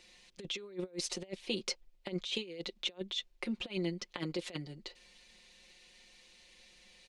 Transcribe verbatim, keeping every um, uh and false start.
The jury rose to their feet and cheered judge, complainant, and defendant.